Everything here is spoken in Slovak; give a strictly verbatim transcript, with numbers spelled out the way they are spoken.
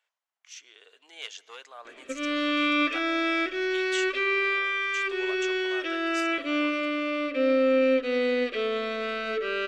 či, nie, že do jedla, ale necítil chuť jedla. Nič. Či to bola čokoláda, kyslý